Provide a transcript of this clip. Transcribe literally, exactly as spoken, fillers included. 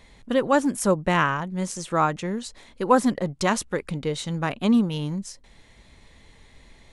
But it wasn't so bad, Missus Rogers. It wasn't a desperate condition by any means.